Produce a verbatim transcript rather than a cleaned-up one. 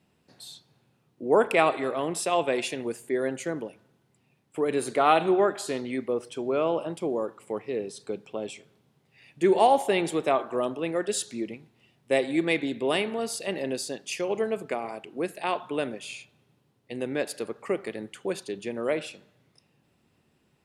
Work out your own salvation with fear and trembling, for it is God who works in you both to will and to work for his good pleasure. Do all things without grumbling or disputing, that you may be blameless and innocent children of God without blemish in the midst of a crooked and twisted generation,